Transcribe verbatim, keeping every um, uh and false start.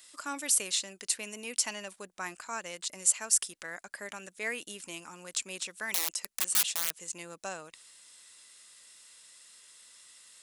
A conversation between the new tenant of Woodbine Cottage and his housekeeper occurred on the very evening on which Major Vernon took possession of his new abode.